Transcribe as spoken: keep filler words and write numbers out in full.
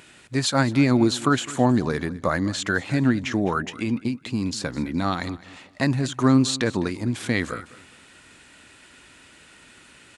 This idea was first formulated by Mister Henry George in eighteen seventy-nine and has grown steadily in favor.